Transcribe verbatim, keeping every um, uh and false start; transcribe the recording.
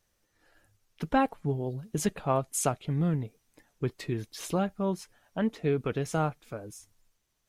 The back wall is a carved Sakyamuni with two disciples and two bodhisattvas.